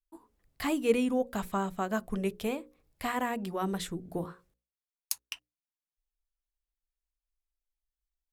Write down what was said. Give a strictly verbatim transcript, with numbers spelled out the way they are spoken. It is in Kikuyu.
kaigĩrĩirwo kababa gakunĩke ka rangi wa macungwa.